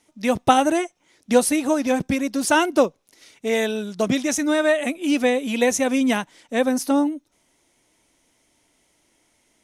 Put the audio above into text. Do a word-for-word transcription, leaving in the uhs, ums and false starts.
Dios Padre, Dios Hijo y Dios Espíritu Santo. El dos mil diecinueve en I V E, Iglesia Viña, Evanston,